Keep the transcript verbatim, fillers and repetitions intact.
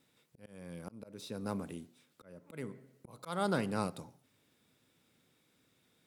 えー、アンダルシアなまりがやっぱりわからないなと